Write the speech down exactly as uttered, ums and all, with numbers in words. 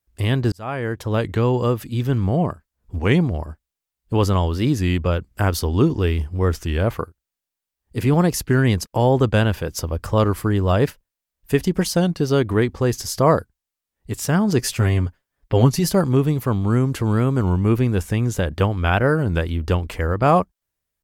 and desire to let go of even more, way more. It wasn't always easy, but absolutely worth the effort. If you want to experience all the benefits of a clutter-free life, fifty percent is a great place to start. It sounds extreme, but once you start moving from room to room and removing the things that don't matter and that you don't care about,